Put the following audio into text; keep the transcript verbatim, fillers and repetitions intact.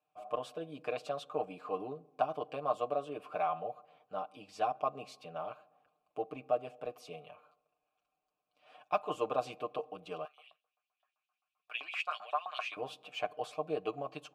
V prostredí kresťanského východu táto téma zobrazuje v chrámoch na ich západných stenách, poprípade v predsieňach. Ako zobraziť toto oddelenie? Prílišná morálna živosť však oslabuje dogmatickú